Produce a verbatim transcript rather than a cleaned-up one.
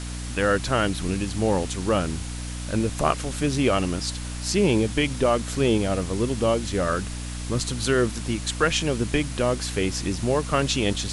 There are times when it is moral to run, and the thoughtful physiognomist, seeing a big dog fleeing out of a little dog's yard, must observe that the expression of the big dog's face is more conscientious